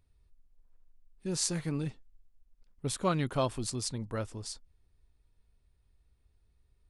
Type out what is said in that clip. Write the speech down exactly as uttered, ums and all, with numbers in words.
Yes, secondly. Raskolnikov was listening breathless.